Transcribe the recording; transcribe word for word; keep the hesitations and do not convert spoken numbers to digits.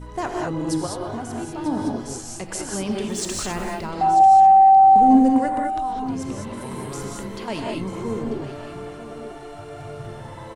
That woman's wealth must be boundless, exclaimed aristocratic Dallas, whom the grip of poverty's fingers had been tight and cruel.